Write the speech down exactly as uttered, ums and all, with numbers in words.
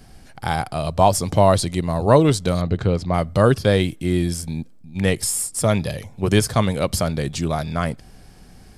I uh, bought some parts to get my rotors done because my birthday is n- next Sunday. Well, this coming up Sunday, July ninth.